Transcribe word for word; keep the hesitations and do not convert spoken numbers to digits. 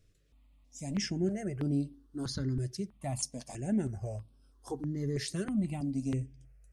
یعنی شما نمیدونی؟ ناسلامتی دست به قلمم ها. خب نوشتن رو میگم دیگه.